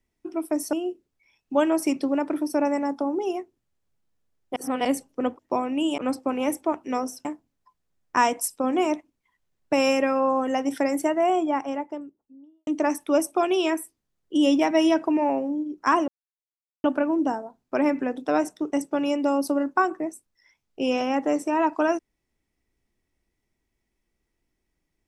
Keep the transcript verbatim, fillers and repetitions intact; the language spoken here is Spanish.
Profesor, bueno, sí, tuve una profesora de anatomía, eso nos ponía, nos ponía a expo- nos a exponer, pero la diferencia de ella era que mientras tú exponías y ella veía como un algo, lo preguntaba. Por ejemplo, tú estabas expu- exponiendo sobre el páncreas y ella te decía "Ah, la cola